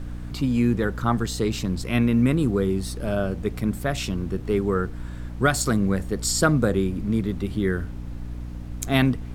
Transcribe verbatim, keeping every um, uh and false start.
to you their conversations, and in many ways uh, the confession that they were wrestling with that somebody needed to hear. And